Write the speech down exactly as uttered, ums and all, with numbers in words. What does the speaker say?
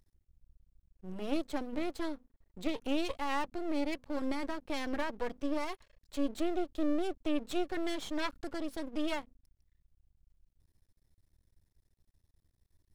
में चंभे च आं जे एह् ऐप मेरे फोनै दा कैमरा बरतियै चीजें दी किन्नी तेजी कन्नै शनाखत करी सकदी ऐ।